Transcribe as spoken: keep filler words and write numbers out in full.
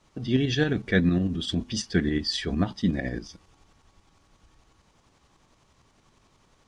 dirigea le canon de son pistolet sur Martinez.